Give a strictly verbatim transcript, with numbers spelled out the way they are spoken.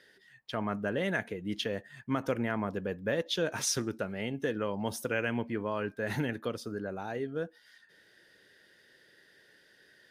Ciao Maddalena che dice ma torniamo a The Bad Batch, assolutamente, lo mostreremo più volte nel corso della live.